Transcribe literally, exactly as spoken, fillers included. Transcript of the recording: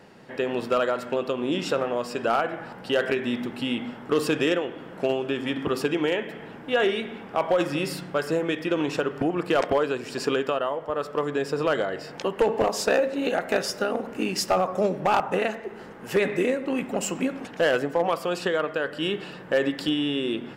Temos delegados plantonistas na nossa cidade, que acredito que procederam com o devido procedimento, e aí, após isso, vai ser remetido ao Ministério Público e após a Justiça Eleitoral para as providências legais. Doutor, procede a questão que estava com o bar aberto, vendendo e consumindo? É, as informações que chegaram até aqui é de que